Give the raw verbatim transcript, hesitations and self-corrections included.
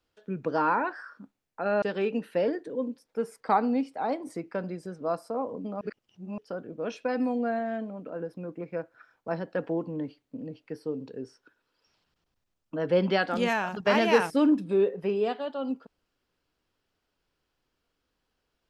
brach, äh, der Regen fällt und das kann nicht einsickern, dieses Wasser. Und dann gibt es halt Überschwemmungen und alles Mögliche, weil halt der Boden nicht, nicht gesund ist. Weil wenn der dann, Ja, also wenn ah er ja. gesund wö- wäre, dann